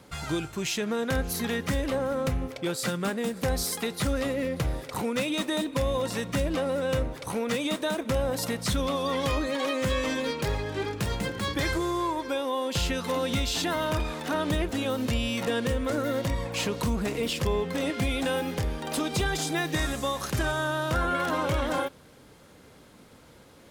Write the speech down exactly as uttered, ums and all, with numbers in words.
گل پوش من عطر دلم یاسمن دست توه، خونه دل باز دلم خونه در بست توه. بگو به عاشقای شهر همه بیان دیدن من، شکوه عشقو ببینن تو جشن دل باختن.